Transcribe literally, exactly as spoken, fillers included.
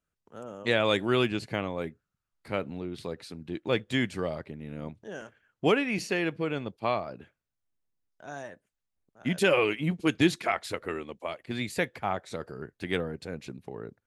Oh. Yeah, like really just kind of like cutting loose like some dude, like dudes rocking, you know. Yeah. What did he say to put in the pod? I, I you tell you put this cocksucker in the pod because he said cocksucker to get our attention for it.